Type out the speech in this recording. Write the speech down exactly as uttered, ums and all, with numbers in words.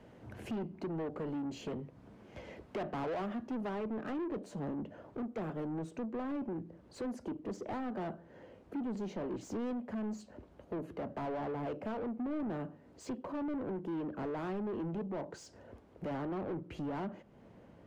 fiebte Murkelinchen. Der Bauer hat die Weiden eingezäunt und darin musst du bleiben, sonst gibt es Ärger. Wie du sicherlich sehen kannst, ruft der Bauer Leika und Mona. Sie kommen und gehen alleine in die Box. Werner und Pia